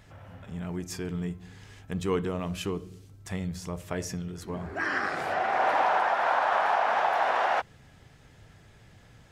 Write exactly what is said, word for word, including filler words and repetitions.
You know, we'd certainly enjoy doing it. I'm sure teams love facing it as well.